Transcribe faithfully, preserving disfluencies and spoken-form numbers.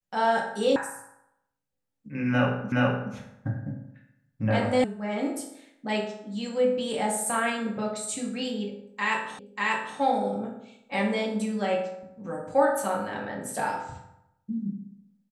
Uh, it. No, no, And no. then went, like you would be assigned books to read at at home and then do like reports on them and stuff.